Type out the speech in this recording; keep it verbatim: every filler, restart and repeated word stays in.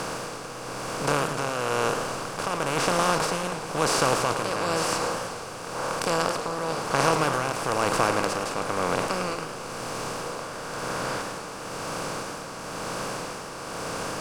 The, the combination log scene was so fucking It fast. was. Yeah, that was brutal. I held my breath for like five minutes in this fucking movie. Mm.